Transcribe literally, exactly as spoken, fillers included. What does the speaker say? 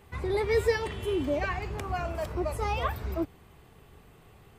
Zullen we zo doen? Ja, ik wil wel. Wat zei je?